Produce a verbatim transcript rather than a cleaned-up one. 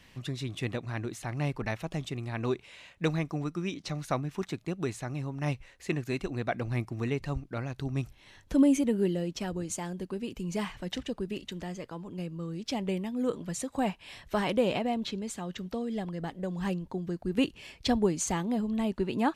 Chương trình Chuyển động Hà Nội sáng nay của Đài Phát thanh Truyền hình Hà Nội đồng hành cùng với quý vị trong sáu mươi phút trực tiếp buổi sáng ngày hôm nay. Xin được giới thiệu người bạn đồng hành cùng với Lê Thông, đó là Thu Minh. Thu Minh xin được gửi lời chào buổi sáng tới quý vị thính giả và chúc cho quý vị chúng ta sẽ có một ngày mới tràn đầy năng lượng và sức khỏe. Và hãy để ép em chín mươi sáu chúng tôi làm người bạn đồng hành cùng với quý vị trong buổi sáng ngày hôm nay quý vị nhé.